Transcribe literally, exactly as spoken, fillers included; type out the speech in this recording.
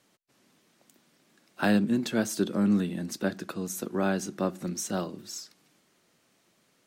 I am interested only in spectacles that rise above themselves.